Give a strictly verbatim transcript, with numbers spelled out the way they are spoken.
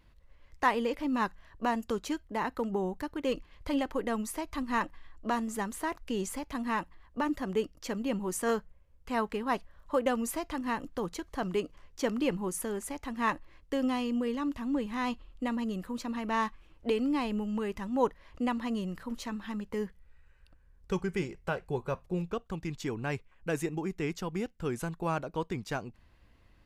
Tại lễ khai mạc, ban tổ chức đã công bố các quyết định thành lập Hội đồng xét thăng hạng, Ban giám sát kỳ xét thăng hạng, Ban thẩm định chấm điểm hồ sơ. Theo kế hoạch, Hội đồng xét thăng hạng tổ chức thẩm định chấm điểm hồ sơ xét thăng hạng từ ngày mười lăm tháng mười hai năm hai nghìn không trăm hai mươi ba đến ngày mười tháng một năm hai nghìn không trăm hai mươi tư. Thưa quý vị, tại cuộc gặp cung cấp thông tin chiều nay, đại diện Bộ Y tế cho biết thời gian qua đã có tình trạng